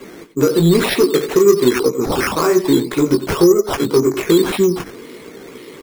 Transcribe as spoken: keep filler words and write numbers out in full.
The initial activities of the society included tours and education,